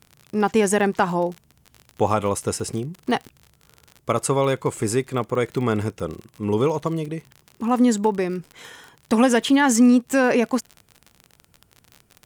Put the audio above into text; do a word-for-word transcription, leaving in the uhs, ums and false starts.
Nad jezerem Tahou. Pohádala jste se s ním? Ne. Pracoval jako fyzik na projektu Manhattan. Mluvil o tom někdy? Hlavně s Bobem. Tohle začíná znít jako